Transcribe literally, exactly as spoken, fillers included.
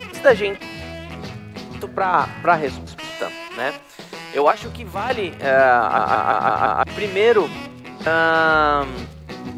Antes da gente para para a resposta, né? Eu acho que vale uh, a, a, a, a, primeiro uh,